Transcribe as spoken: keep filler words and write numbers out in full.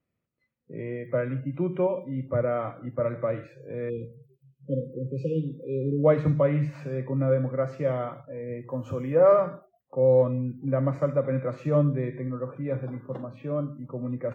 eh, para el instituto y para, y para el país. Eh, bueno, empezar, eh, Uruguay es un país eh, con una democracia eh, consolidada, con la más alta penetración de tecnologías de la información y comunicación